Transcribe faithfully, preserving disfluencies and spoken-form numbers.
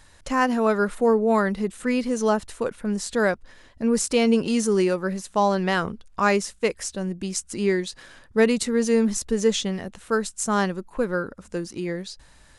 Tad, however, forewarned, had freed his left foot from the stirrup and was standing easily over his fallen mount, eyes fixed on the beast's ears, ready to resume his position at the first sign of a quiver of those ears.